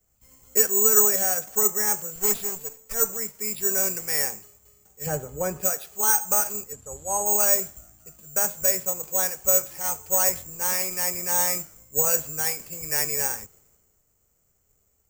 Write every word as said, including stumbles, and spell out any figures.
It literally has program positions and every feature known to man. It has a one-touch flat button. It's a wall away. It's the best bass on the planet, folks. Half price, nine ninety-nine, was nineteen ninety-nine.